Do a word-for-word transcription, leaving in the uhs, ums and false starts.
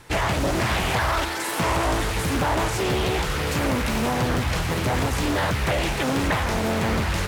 誰もないよ、そう素晴らしい。ずっとも邪魔しなっていくんだろう。